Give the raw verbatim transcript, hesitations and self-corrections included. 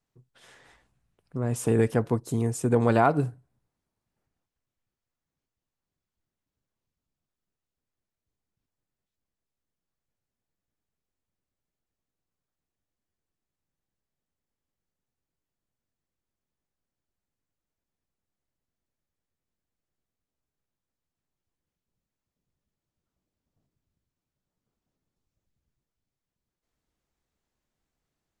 Vai sair daqui a pouquinho. Você deu uma olhada?